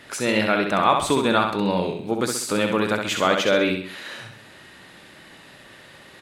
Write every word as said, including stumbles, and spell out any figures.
Ksene hrali tam absolútne naplno, vôbec to neboli takí Švajčiari.